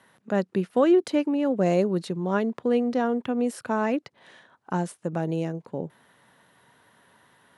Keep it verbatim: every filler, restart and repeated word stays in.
But before you take me away, would you mind pulling down Tommy's kite?" asked the bunny uncle.